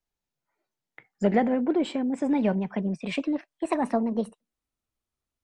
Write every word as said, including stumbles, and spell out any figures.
Заглядывая в будущее, мы сознаем необходимость решительных и согласованных действий.